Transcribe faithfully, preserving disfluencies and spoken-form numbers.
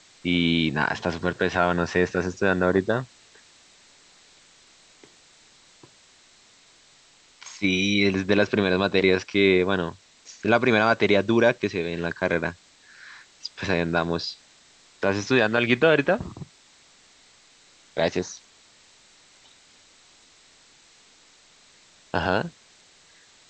Y nada, está súper pesado, no sé, ¿estás estudiando ahorita? Sí, es de las primeras materias que, bueno, es la primera materia dura que se ve en la carrera. Pues ahí andamos. ¿Estás estudiando algo ahorita? Gracias. Ajá.